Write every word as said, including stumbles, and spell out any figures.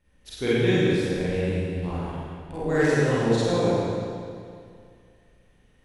It's good news that I made it in time. But where's the envelopes going?